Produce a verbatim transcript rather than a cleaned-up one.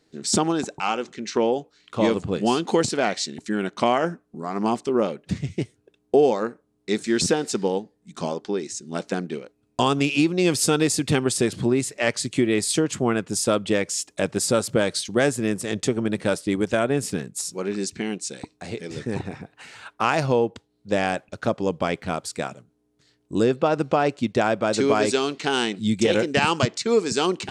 If someone is out of control, call you have the police. One course of action. If you're in a car, run them off the road. Or if you're sensible, you call the police and let them do it. On the evening of Sunday, September sixth, police executed a search warrant at the subject's at the suspect's residence and took him into custody without incidents. What did his parents say? I, I hope that a couple of bike cops got him. Live by the bike, you die by the two bike. Two of his own kind. You get taken a, down by two of his own kind.